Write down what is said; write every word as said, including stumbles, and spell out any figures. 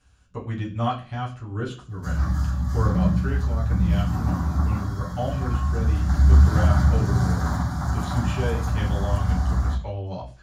but we did not have to risk the raft for about three o'clock in the afternoon, when we were almost ready to put the raft overboard. The Suchet came along and took us all off.